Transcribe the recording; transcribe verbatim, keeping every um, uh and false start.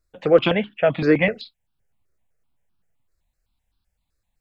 to watch any Champions League games?